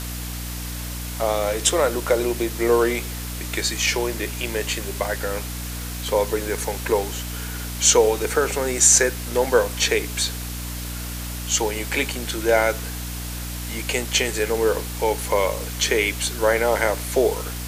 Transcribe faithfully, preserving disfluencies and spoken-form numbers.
Uh, it's gonna look a little bit blurry because it's showing the image in the background, so I'll bring the phone close. So the first one is set number of shapes. So when you click into that, you can change the number of, of uh, shapes. Right now I have four.